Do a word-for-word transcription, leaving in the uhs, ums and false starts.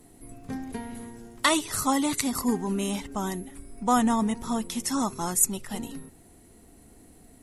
ای خالق خوب و مهربان، با نام پاک تو آغاز می کنیم.